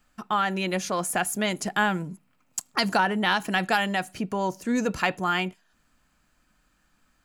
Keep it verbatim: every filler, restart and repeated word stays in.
on the initial assessment. Um, I've got enough and I've got enough people through the pipeline